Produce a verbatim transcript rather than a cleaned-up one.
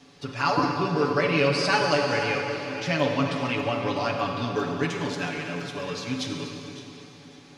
To power Bloomberg Radio, satellite radio, channel one twenty-one. We're live on Bloomberg Originals now, you know, as well as YouTube.